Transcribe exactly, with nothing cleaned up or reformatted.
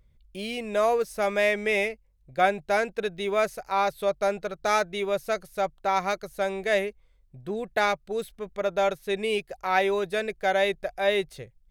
ई नव समयमे गणतन्त्र दिवस आ स्वतन्त्रता दिवसक सप्ताहक सङ्गहि दू टा पुष्प प्रदर्शनीक आयोजन करैत अछि।